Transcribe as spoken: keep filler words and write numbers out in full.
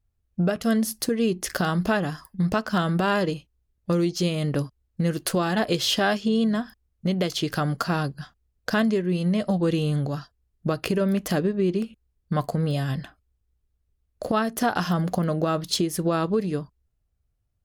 Button Street Kampala mpaka Mbale orugyendo nirutwara eshaaha ina n'edakiika mukaaga kandi rwine oburingwa bwa kilomita bibiri makumi ana. Kwata aha mukono gwa bukiizi bwa buryo